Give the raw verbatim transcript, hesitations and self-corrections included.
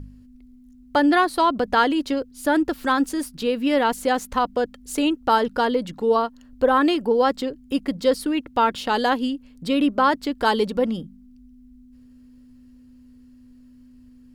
पंदरां सौ बताली च, संत फ्रांसिस जेवियर आसेआ स्थापत सेंट पाल कालेज, गोवा, पराने गोवा च इक जसुइट पाठशाला ही जेह्‌ड़ी बाद इच कालेज बनी।